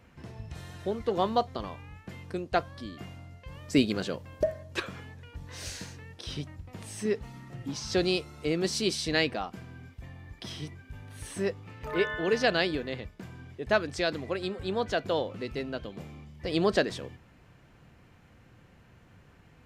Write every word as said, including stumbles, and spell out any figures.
ほんと頑張ったな。クンタッキー。次行きましょう。きっつ。一緒に エムシー しないか。きっつ。え、俺じゃないよね。いや、多分違うと思う。これ、いもちゃとレテンだと思う。いもちゃでしょ。